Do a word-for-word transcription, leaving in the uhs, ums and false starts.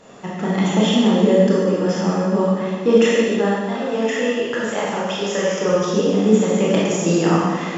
happen especially my year two it was horrible year three even I mean year three cause F Y P so it's still okay at least I still get to see y'all